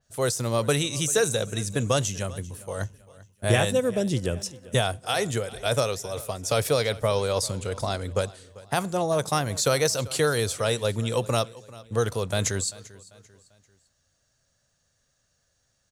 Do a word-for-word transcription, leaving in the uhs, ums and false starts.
forcing him up. But he, he says that, but he's been bungee jumping before. And yeah, I've never bungee jumped. Yeah, I enjoyed it. I thought it was a lot of fun. So I feel like I'd probably also enjoy climbing, but haven't done a lot of climbing. So I guess I'm curious, right? Like when you open up Vertical Adventures,